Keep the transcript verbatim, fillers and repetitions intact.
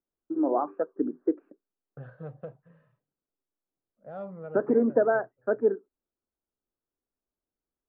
ما بعرفش اكتب السكشن. يا عم انا فاكر انت بقى فاكر